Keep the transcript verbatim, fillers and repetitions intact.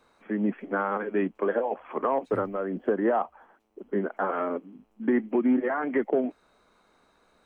semifinale dei playoff, no? Per andare in Serie A. Uh, devo dire anche con